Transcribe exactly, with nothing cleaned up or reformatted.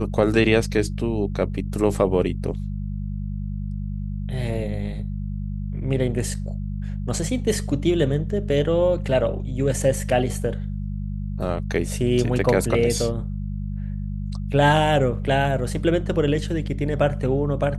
¿Cuál dirías que es tu capítulo favorito? Eh, mira, indiscu- no sé si indiscutiblemente, pero claro, U S S Callister. Ah, ok, Sí, sí muy te quedas con eso. completo. Claro, claro. Simplemente por el hecho de que tiene parte uno, parte